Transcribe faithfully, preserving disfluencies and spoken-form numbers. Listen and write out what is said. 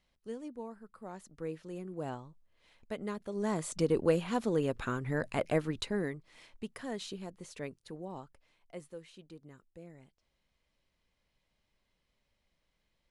Lily bore her cross bravely and well, but not the less did it weigh heavily upon her at every turn, because she had the strength to walk as though she did not bear it.